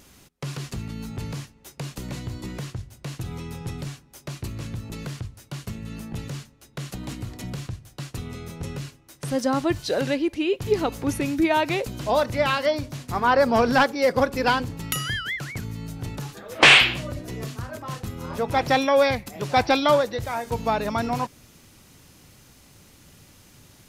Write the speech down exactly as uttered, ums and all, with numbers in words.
सजावट चल रही थी कि हप्पू सिंह भी आ गए। और ये आ गई हमारे मोहल्ला की एक और तिरान। जुक्का चल लो है, जुक्का चल लो है, जेका है गुब्बारे हमारे नोनो।